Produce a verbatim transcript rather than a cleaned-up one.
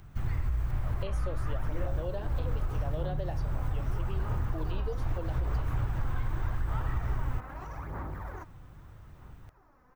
Es socia fundadora e investigadora de la asociación civil Unidos por la Justicia.